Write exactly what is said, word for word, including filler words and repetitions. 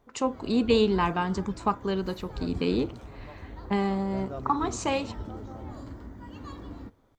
Çok iyi değiller bence. Mutfakları da çok iyi değil. Ee, ama şey